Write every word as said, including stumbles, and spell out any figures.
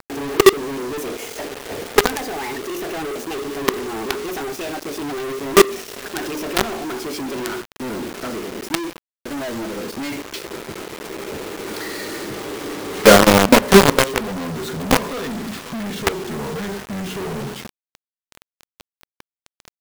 簡単賞はキリスト教のですね、本当にあの、まあ、皆さんの教えが中心のように、まあ、キリスト教の、まあ、中心的な部分だということですね。とても大事なことですね。いや、あの、まあ、今日の場所もなんですけど、まさに福音書っていうのはね、福音書の